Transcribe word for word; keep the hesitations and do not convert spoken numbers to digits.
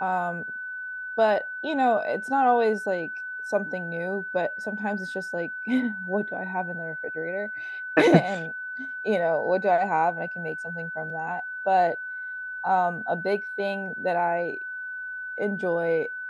Um, but you know, it's not always like something new, but sometimes it's just like, what do I have in the refrigerator? And you know, what do I have? And I can make something from that. But um, a big thing that I enjoy